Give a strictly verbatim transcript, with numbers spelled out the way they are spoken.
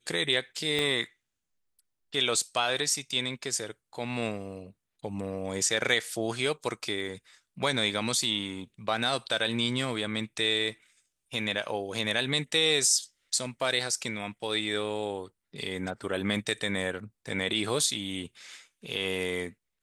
Creería que, que los padres sí tienen que ser como, como ese refugio, porque, bueno, digamos, si van a adoptar al niño, obviamente, genera, o generalmente es, son parejas que no han podido eh, naturalmente tener, tener hijos y eh,